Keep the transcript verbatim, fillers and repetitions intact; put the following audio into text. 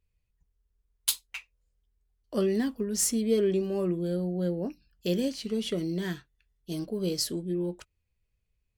Olunaku lusiibye lulimu oluwewowewo era ekiro kyonna enkuba esuubirwa oku